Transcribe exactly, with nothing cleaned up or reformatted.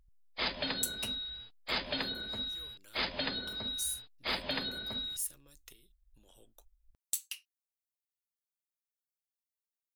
Ndenda kubiisa amate muhogo.